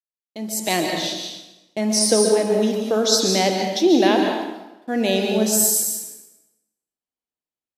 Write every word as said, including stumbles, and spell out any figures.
in Spanish. And so when we first met Gina, her name was